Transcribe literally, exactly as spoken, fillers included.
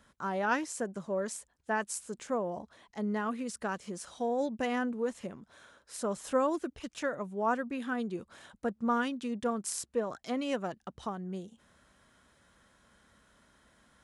"Aye, aye," said the horse, "that's the Troll, and now he's got his whole band with him. So throw the pitcher of water behind you, but mind you don't spill any of it upon me."